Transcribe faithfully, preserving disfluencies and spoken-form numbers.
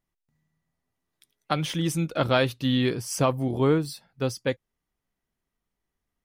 Anschließend erreicht die Savoureuse das Becken.